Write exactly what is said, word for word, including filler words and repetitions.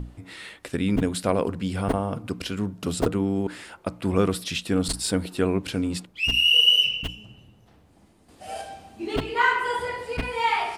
který neustále odbíhá dopředu, dozadu a tuhle roztříštěnost jsem chtěl přenést.